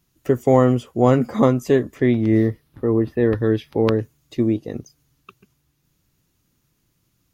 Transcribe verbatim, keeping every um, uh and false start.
performs one concert per year, for which they rehearse for two weekends.